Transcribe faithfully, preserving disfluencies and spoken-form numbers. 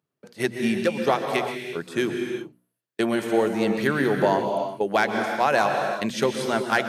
hit the double drop kick for two. They went for the Imperial Bomb, but Wagner fought out and chokeslammed Ike